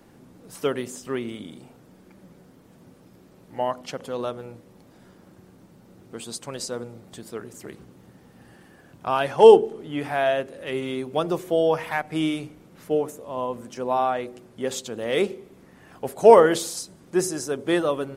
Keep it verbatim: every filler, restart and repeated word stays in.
thirty-three. Mark chapter eleven, verses twenty-seven to thirty-three. I hope you had a wonderful, happy fourth of July yesterday. Of course, this is a bit of an